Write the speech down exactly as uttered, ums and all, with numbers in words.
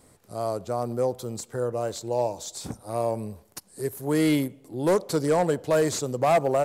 uh, John Milton's Paradise Lost. Um, if we look to the only place in the Bible